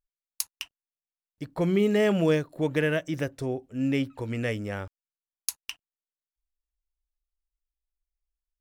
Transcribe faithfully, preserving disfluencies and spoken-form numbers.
ikũmi na ĩmwe kuongerera ithatũ nĩ ikũmi na inya.